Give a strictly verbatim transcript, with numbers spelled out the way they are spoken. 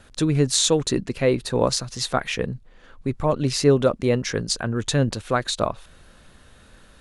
After we had salted the cave to our satisfaction, we partly sealed up the entrance and returned to Flagstaff.